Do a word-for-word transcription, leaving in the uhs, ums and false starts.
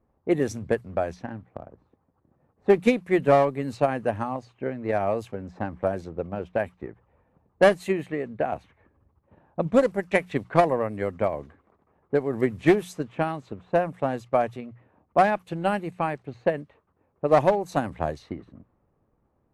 it isn't bitten by sandflies. So keep your dog inside the house during the hours when sandflies are the most active. That's usually at dusk. And put a protective collar on your dog that will reduce the chance of sandflies biting by up to ninety-five percent for the whole sandfly season.